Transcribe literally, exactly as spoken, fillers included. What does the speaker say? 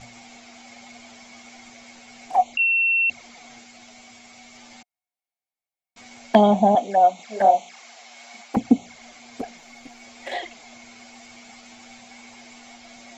Ajá, no, no.